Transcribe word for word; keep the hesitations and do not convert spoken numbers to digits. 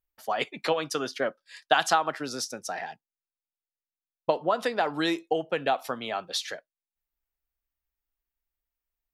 flight going to this trip. That's how much resistance I had. But one thing that really opened up for me on this trip